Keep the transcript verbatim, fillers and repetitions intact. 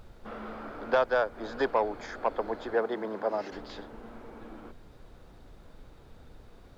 Да-да, пизды получишь, потом у тебя времени понадобится.